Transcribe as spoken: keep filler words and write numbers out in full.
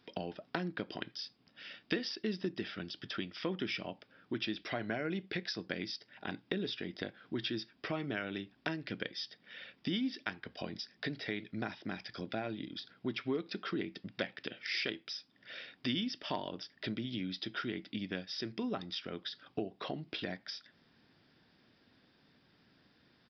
of anchor points. This is the difference between Photoshop, which is primarily pixel-based, and Illustrator, which is primarily anchor-based. These anchor points contain mathematical values, which work to create vector shapes. These paths can be used to create either simple line strokes or complex